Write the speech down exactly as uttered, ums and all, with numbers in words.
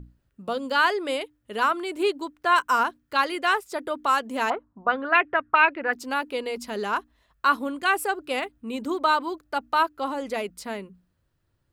बंगालमे रामनिधि गुप्ता आ कालिदास चट्टोपाध्याय बंगला टप्पाक रचना कयने छलाह आ हुनकासभकेँ निधु बाबूक तप्पा कहल जाइत छनि।